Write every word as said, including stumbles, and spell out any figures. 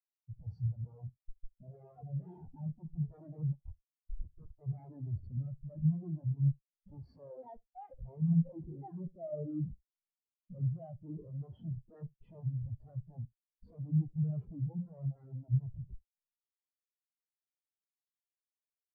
Exactly, and this is both children protected so that you can actually look online and look at